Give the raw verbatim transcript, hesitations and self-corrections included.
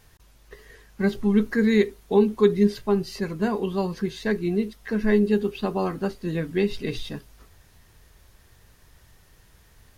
Республикӑри онкодиспансерта усалшыҫҫа генетика шайӗнче тупса палӑртас тӗллевпе ӗҫлеҫҫӗ.